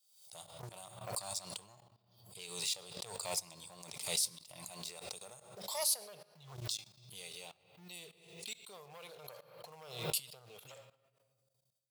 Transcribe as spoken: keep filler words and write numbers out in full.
だからお母さんとも英語で喋ってお母さんが日本語で返すみたいな感じだったから。お母さんが日本人。いやいや。で、りっくんは生まれがなんかこの前聞いたので